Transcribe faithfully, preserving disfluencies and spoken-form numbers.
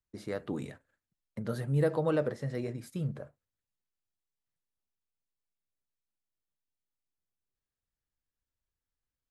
felicidad tuya. Entonces mira cómo la presencia ahí es distinta.